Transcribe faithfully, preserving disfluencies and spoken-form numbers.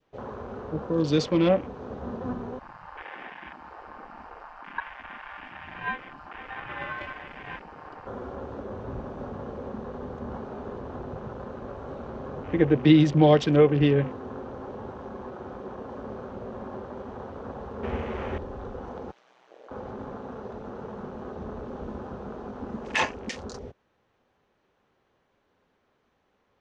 How far is this one at? Look at the bees marching over here.